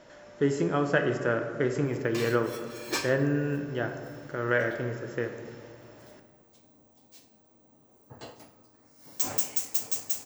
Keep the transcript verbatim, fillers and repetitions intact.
Facing outside is the facing is the yellow. Then yeah, correct. I think it's the same.